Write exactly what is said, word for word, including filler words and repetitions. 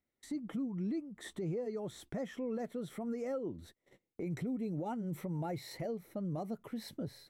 include links to hear your special letters from the elves, including one from myself and Mother Christmas.